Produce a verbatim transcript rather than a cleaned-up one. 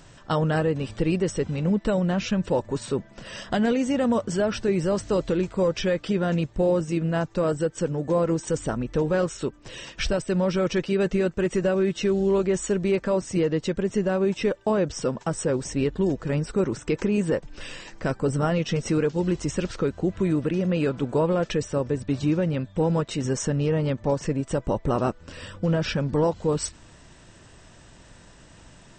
A u narednih trideset minuta u našem fokusu analiziramo zašto je izostao toliko očekivani poziv NATO-a za Crnu Goru sa samita u Velsu. Šta se može očekivati od predsjedavajuće uloge Srbije kao sljedeće predsjedavajuće O E B S-om, a sve u svijetlu ukrajinsko-ruske krize. Kako zvaničnici u Republici Srpskoj kupuju vrijeme i odugovlače sa obezbeđivanjem pomoći za saniranje posljedica poplava. U našem bloku